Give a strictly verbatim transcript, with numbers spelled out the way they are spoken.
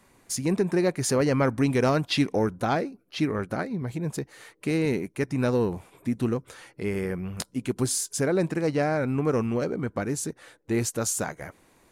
Siguiente entrega que se va a llamar Bring It On, Cheer or Die, Cheer or Die, imagínense, qué, qué atinado título, eh, y que pues será la entrega ya número nueve, me parece, de esta saga.